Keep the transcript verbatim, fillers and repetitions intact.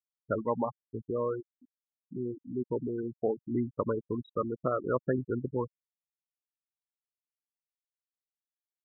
själva matchen. Jag, nu, nu kommer ju folk lita mig fullständigt här. Jag tänkte inte på det.